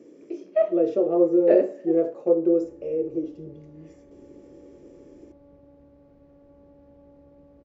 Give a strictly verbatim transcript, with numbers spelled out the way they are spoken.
Like shop houses, you have condos and H D Bs.